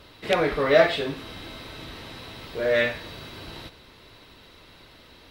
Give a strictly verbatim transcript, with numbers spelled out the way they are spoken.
Chemical reaction where